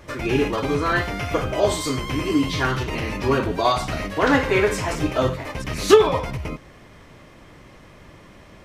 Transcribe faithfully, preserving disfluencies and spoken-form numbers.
creative level design, but also some really challenging and enjoyable boss fights. One of my favorites has to be Okat. So